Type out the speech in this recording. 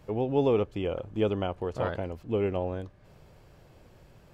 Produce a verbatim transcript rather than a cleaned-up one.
We'll we'll load up the uh, the other map where it's all, all right. kind of loaded all in.